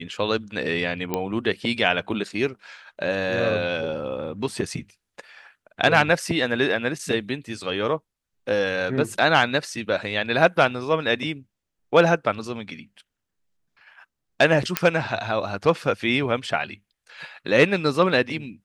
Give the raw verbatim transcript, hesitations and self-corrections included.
ان شاء الله ابن يعني مولودك يجي على كل خير. يا رب. آه بص يا سيدي، انا عن قول. نفسي انا ل- انا لسه بنتي صغيره. آه بس مم. انا عن نفسي بقى يعني لا هتبع النظام القديم ولا هتبع النظام الجديد. انا هشوف انا ه- ه- هتوفق في ايه وهمشي عليه. لان النظام القديم